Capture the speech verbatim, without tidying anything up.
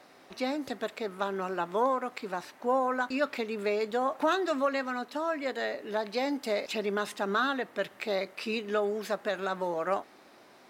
Gente perché vanno al lavoro, chi va a scuola, io che li vedo, quando volevano togliere la gente c'è rimasta male perché chi lo usa per lavoro.